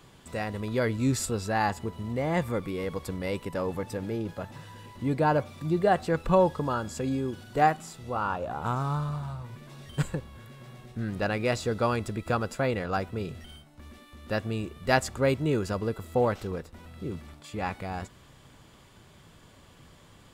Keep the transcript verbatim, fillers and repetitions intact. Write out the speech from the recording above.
then, I mean, your useless ass would never be able to make it over to me, but you got a, you got your Pokemon, so you, that's why, oh. hmm, then I guess you're going to become a trainer like me. That me, that's great news, I'll be looking forward to it. You jackass.